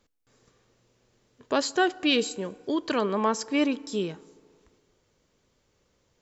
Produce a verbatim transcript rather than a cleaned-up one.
поставь песню утро на москве реке